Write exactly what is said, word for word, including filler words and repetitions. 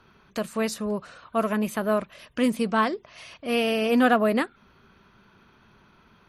Fue su organizador principal. Eh, enhorabuena.